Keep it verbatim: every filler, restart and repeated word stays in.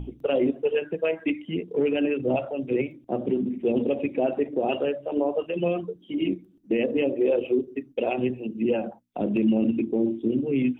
E para isso a gente vai ter que organizar também a produção para ficar adequada a essa nova demanda, que deve haver ajuste para reduzir a, a demanda de consumo, e isso